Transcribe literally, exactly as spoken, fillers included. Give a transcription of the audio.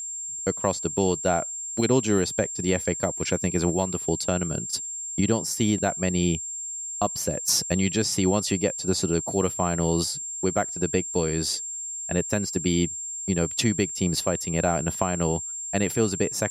across the board that, with all due respect to the F A Cup, which I think is a wonderful tournament, you don't see that many upsets. And you just see, once you get to the sort of quarterfinals, we're back to the big boys, and it tends to be, you know, two big teams fighting it out in the final, and it feels a bit